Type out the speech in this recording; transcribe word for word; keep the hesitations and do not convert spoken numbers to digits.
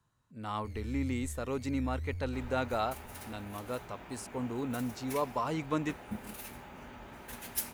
ನಾವ್ ಡೆಲ್ಲಿಲಿ ಸರೋಜಿನಿ ಮಾರ್ಕೆಟ್ಟಲ್ಲಿದ್ದಾಗ ನನ್ ಮಗ ತಪ್ಪಿಸ್ಕೊಂಡು ನನ್ ಜೀವ ಬಾಯಿಗ್ ಬಂದಿತ್ತು.